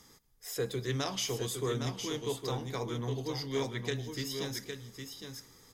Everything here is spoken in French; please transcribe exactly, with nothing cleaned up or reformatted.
Cette démarche reçoit un écho important car de nombreux joueurs de qualité s'y inscrivent.